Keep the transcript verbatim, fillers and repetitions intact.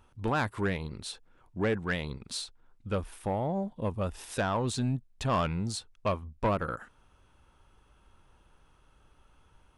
Black rains, red rains, the fall of a thousand tons of butter.